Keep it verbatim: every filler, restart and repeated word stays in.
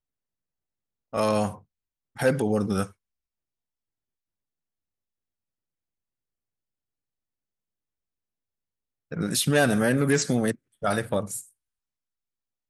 اه، بحبه برضه ده. اشمعنى مع انه جسمه ما يتفق عليه خالص؟